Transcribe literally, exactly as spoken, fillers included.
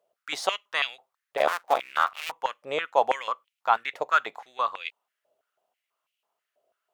পিছত তেওঁক তেওঁৰ কন্যা আৰু পত্নীৰ কবৰত কান্দি থকা দেখুওৱা হয়।